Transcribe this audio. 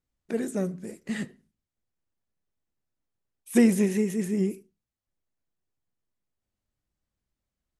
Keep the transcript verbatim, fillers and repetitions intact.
Interesante. Sí, sí, sí, sí, sí.